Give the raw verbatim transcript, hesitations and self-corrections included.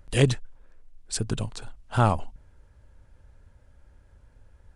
"Dead?" said the doctor. "How?"